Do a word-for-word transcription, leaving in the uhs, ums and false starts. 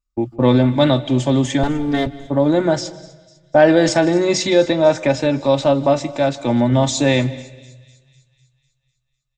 tu problema, bueno, tu solución de problemas. Tal vez al inicio tengas que hacer cosas básicas como, no sé,